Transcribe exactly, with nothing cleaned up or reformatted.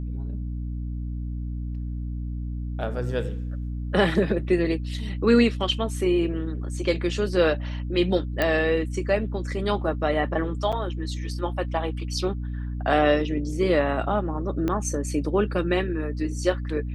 Ah, vas-y, vas-y. Désolée. Oui, oui, franchement, c'est mmh, c'est quelque chose, heu, mais bon, heu, c'est quand même contraignant, quoi. Pas il y a pas longtemps, je me suis justement fait la réflexion, heu, je me disais, heu: «Oh, main mince, c'est drôle quand même, heu, de se dire que»